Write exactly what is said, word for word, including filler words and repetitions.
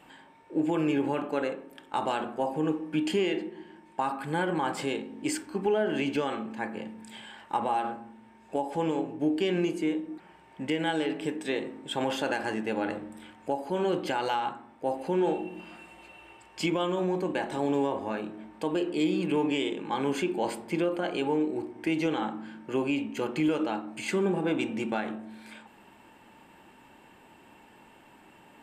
উপর নির্ভর করে। আবার কখনো পিঠের পাখনার মাঝে স্ক্যাপুলার রিজন থাকে, আবার কখনো বুকের নিচে ডেনালের ক্ষেত্রে সমস্যা দেখা দিতে পারে। কখনো জ্বালা, কখনো চিবানোর মতো ব্যথা অনুভব হয়। তবে এই রোগে মানসিক অস্থিরতা এবং উত্তেজনা রোগীর জটিলতা ভীষণভাবে বৃদ্ধি পায়।